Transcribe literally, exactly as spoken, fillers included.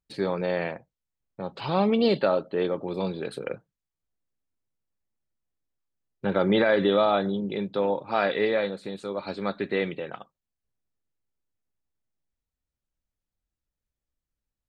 ですよね。なんかターミネーターって映画ご存知です？なんか未来では人間と、はい、エーアイ の戦争が始まってて、みたいな。